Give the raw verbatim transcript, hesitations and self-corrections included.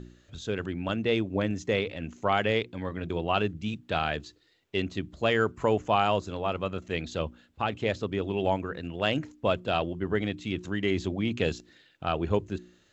episode every Monday, Wednesday, and Friday, and we're going to do a lot of deep dives into player profiles and a lot of other things. So podcast will be a little longer in length, but uh, we'll be bringing it to you three days a week as uh, we hope this